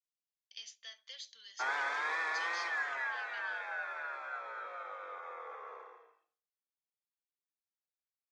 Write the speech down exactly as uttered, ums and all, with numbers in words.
Este testu deskriptitzen